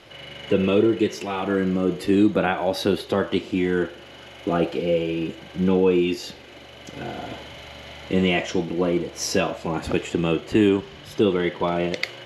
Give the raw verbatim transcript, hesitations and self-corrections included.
The motor gets louder in mode two, but I also start to hear like a noise uh, in the actual blade itself when I switch to mode two. Still very quiet.